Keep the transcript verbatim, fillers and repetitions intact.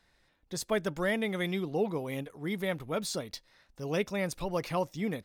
Despite the branding of a new logo and revamped website, the Lakelands Public Health Unit